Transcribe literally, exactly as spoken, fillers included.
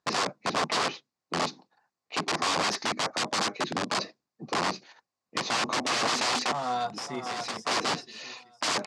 esa, esa otra vez. Entonces, que por favor des clic acá para que eso no pase. Entonces, eso no compara esa. Ah, sí, sí, sí, sí, sí, sí, sí, sí.